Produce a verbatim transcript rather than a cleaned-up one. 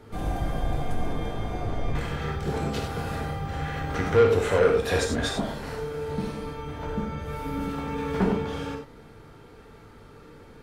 Prepare to fire the test missile.